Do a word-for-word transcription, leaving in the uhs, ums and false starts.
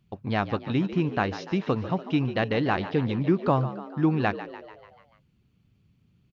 Nhà vật lý thiên tài Stephen Hawking đã để lại cho những đứa con, luôn lạc